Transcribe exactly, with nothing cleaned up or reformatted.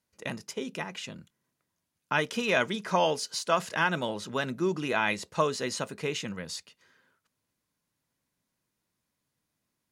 and take action. IKEA recalls stuffed animals when googly eyes pose a suffocation risk.